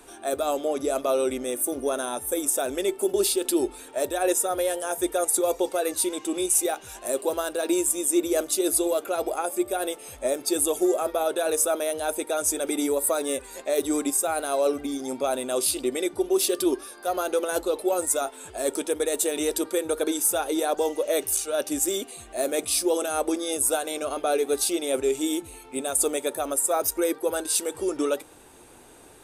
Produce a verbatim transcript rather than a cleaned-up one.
eh, bao moja ambalo limefungwa na Faisal. Mimi nikukumbushe tu eh, Dar es Salaam Young Africans wapo pale nchini Tunisia eh, kwa maandalizi zidi ya mchezo wa Klabu Afrikani, eh, mchezo huu ambao Dar es Salaam Young Africans inabidi wafanye eh, juhudi sana warudi nyumbani na ushindi. Mimi nikukumbushe tu, kama ndio mara yako ya kwanza eh, kutembelea channel yetu pendwa kabisa ya Bongo Extra T Z, eh, make sure unabonyeza neno ambalo liko chini ya video hii linasomeka kama subscribe kwa maandishi mekundu.